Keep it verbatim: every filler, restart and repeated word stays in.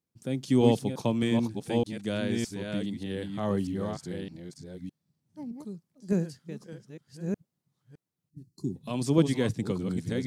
Thank you all for coming. Thank you guys for being here. How are you guys doing? I'm good. Good. Good. Good. Cool. Um. So, what do you guys think of the documentary?